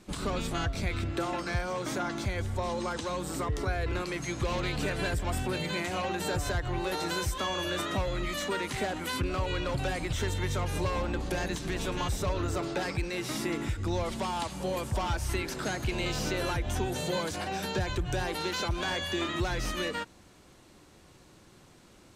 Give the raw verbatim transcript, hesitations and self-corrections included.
Close when I can't condone that whole shot, can't fold like roses. I'm platinum. If you golden, can't pass my split, you can't hold this. That's sacrilegious, it's stone on this potent. You Twitter capping for knowing, no bagging tricks, bitch. I'm flowing, the baddest bitch on my shoulders. I'm bagging this shit. Glorified four, five, six, cracking this shit like two fours. Back to back, bitch. I'm active, blacksmith.